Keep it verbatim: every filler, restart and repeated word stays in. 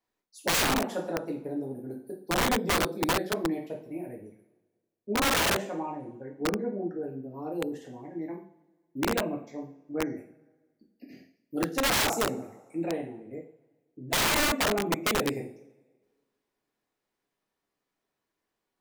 சுவாதி நட்சத்திரத்தில் பிறந்தவர்களுக்கு தொழில் உத்தியோகத்தில் ஏற்ற முன்னேற்றத்தினை அடைவீர்கள். உங்கள் அதிர்ஷ்டமான எண்கள் ஒன்று, மூன்று, ஐந்து, ஆறு. அதிர்ஷ்டமான நிறம் நீலம் மற்றும் வெள்ளை. விருச்சிக ராசி என்பது இன்றைய நாளிலே தன்னம்பிக்கை அதிகரிக்கும்.